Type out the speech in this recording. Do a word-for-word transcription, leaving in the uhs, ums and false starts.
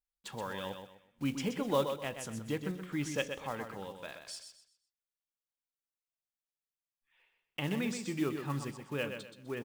tutorial, we take a look at some different preset particle effects. Anime Studio comes equipped with